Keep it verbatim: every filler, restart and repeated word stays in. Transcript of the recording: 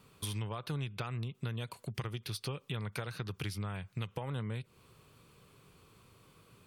разузнавателни данни на няколко правителства я накараха да признае. Напомняме,